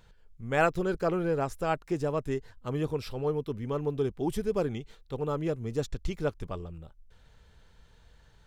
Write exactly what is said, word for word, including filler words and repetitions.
ম্যারাথনের কারণে রাস্তা আটকে যাওয়াতে আমি যখন সময়মতো বিমানবন্দরে পৌঁছতে পারিনি, তখন আমি আর মেজাজটা ঠিক রাখতে পারলাম না।